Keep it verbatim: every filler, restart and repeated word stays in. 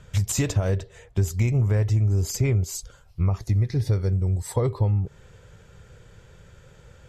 Die Kompliziertheit des gegenwärtigen Systems macht die Mittelverwendung vollkommen